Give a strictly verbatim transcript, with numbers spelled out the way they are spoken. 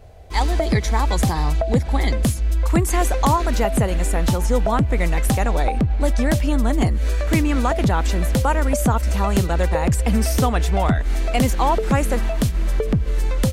Elevate your travel style with Quince. Quince has all the jet-setting essentials you'll want for your next getaway, like European linen, premium luggage options, buttery soft Italian leather bags, and so much more. And is all priced at